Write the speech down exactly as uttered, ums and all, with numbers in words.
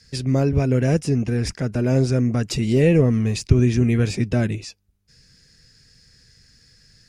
més mal valorats entre els catalans amb batxiller o amb estudis universitaris.